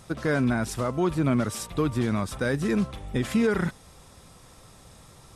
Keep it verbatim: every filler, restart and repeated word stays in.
На «Свободе» номер сто девяносто один. Эфир